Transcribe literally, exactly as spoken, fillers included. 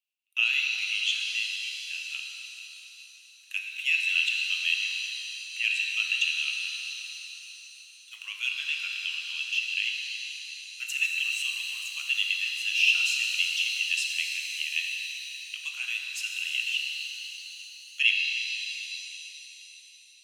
Ai grijă de mintea ta. Când pierzi în acest domeniu, pierzi în toate celelalte. În Proverbele, capitolul douăzeci și trei, înțeleptul Solomon scoate în evidență șase principii despre gândire, după care să trăiești. Primul.